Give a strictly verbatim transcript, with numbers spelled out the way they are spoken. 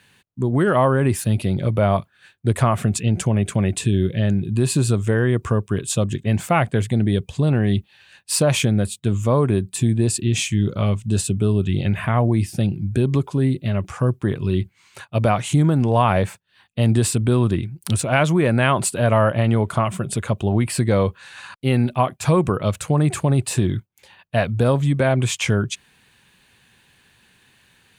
But we're already thinking about the conference in twenty twenty-two, and this is a very appropriate subject. In fact, there's going to be a plenary session that's devoted to this issue of disability and how we think biblically and appropriately about human life and disability. So as we announced at our annual conference a couple of weeks ago, in October of twenty twenty-two at Bellevue Baptist Church,